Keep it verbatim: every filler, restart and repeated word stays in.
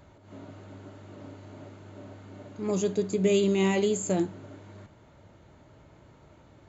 может у тебя имя алиса